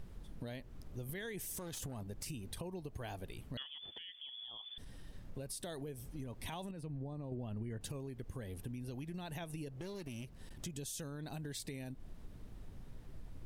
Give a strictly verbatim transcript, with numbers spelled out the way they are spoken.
right? The very first one, the T, total depravity. Right? Let's start with, you know, Calvinism one oh one. We are totally depraved. It means that we do not have the ability to discern, understand,